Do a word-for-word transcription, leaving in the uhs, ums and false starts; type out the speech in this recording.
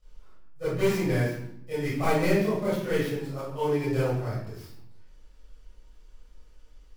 the busyness, and the financial frustrations of owning a dental practice.